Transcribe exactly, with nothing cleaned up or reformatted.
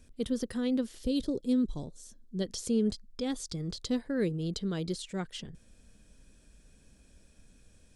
It was a kind of fatal impulse that seemed destined to hurry me to my destruction.